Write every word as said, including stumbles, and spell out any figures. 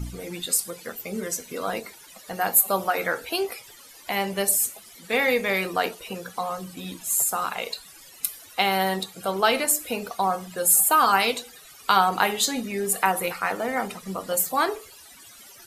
maybe just with your fingers if you like. And that's the lighter pink, and this very, very light pink on the side. And the lightest pink on the side, um, I usually use as a highlighter. I'm talking about this one.